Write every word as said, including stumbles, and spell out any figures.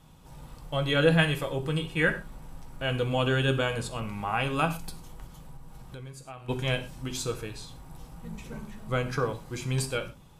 On the other hand, if I open it here and the moderator band is on my left, that means I'm looking at which surface? Ventral. Ventral, which means that